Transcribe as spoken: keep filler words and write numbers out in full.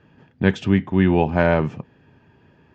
Next week we will have